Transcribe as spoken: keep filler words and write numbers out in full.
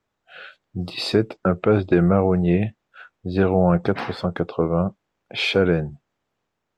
dix-sept impasse des Marronniers, zéro un, quatre cent quatre-vingts Chaleins